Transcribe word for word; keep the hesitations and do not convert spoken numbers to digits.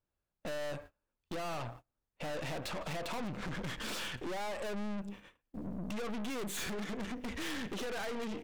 Äh, ja, Herr, Herr, To- Herr Tom. ja, ähm, ja, wie geht's? ich hätte eigentlich,